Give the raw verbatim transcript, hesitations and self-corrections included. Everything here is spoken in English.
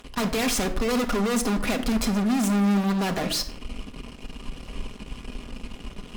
I dare say political wisdom crept into the reasoning of others.